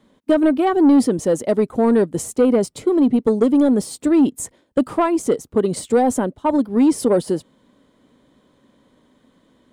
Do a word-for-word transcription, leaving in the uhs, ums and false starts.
Governor Gavin Newsom says every corner of the state has too many people living on the streets. The crisis putting stress on public resources.